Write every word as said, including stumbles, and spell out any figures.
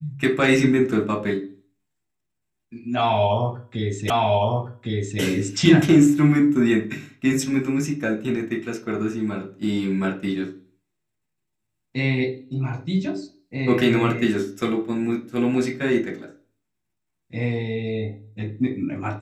¿Qué país inventó el papel? No, que se, no, que se es ¿Qué, qué China. instrumento tiene- qué instrumento musical tiene teclas, cuerdas y, mar- y martillos? Eh, ¿y martillos? Ok, no Eh, martillos, solo, pon mu- solo música y teclas. eh, el, el